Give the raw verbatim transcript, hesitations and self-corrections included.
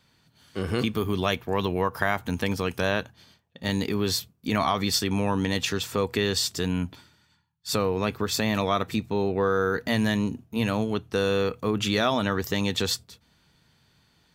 mm-hmm. people who liked World of Warcraft and things like that. And it was, you know, obviously more miniatures focused. And so, like we're saying, a lot of people were, and then, you know, with the O G L and everything, it just,